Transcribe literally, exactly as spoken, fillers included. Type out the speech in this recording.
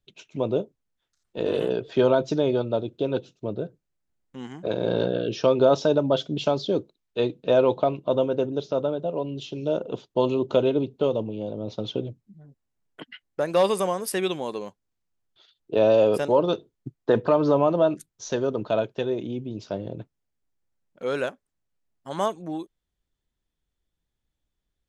Tutmadı. Hı hı. E, Fiorentina'ya gönderdik. Gene tutmadı. Hı hı. E, şu an Galatasaray'dan başka bir şansı yok. E, eğer Okan adam edebilirse adam eder. Onun dışında futbolculuk kariyeri bitti o adamın yani. Ben sana söyleyeyim. Ben Galatasaray zamanında seviyordum o adamı. E, Sen Bu arada deprem zamanı ben seviyordum. Karakteri iyi bir insan yani. öyle. Ama bu